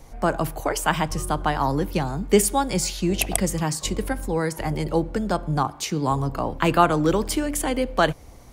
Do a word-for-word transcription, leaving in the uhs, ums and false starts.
But of course, I had to stop by Olive Young. This one is huge because it has two different floors and it opened up not too long ago. I got a little too excited, but